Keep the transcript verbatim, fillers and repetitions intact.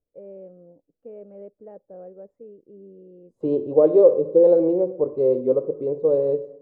em, que me dé plata o algo así. Y Sí, igual yo estoy en las mismas porque yo lo que pienso es